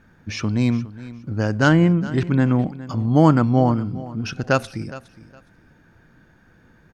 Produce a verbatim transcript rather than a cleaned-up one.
שונים, ועדיין יש בינינו המון המון, כמו שכתבתי,